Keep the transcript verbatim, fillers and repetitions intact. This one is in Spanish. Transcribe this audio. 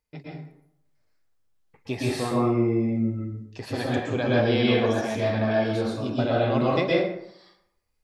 que que son, son, que que son son estructuras de estructuras de hielo hielo glaciar glaciar maravilloso. Y maravilloso. para Y el para el norte, norte